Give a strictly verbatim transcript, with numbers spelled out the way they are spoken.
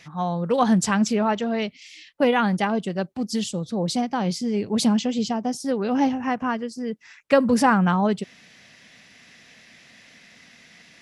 然后如果很长期的话就会会让人家会觉得不知所措，我现在到底是我想要休息一下，但是我又害害怕就是跟不上，然后会觉得